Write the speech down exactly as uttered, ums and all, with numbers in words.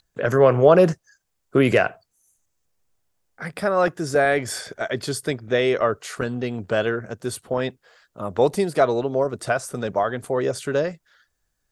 everyone wanted. Who you got? I kind of like the Zags. I just think they are trending better at this point. Uh, both teams got a little more of a test than they bargained for yesterday.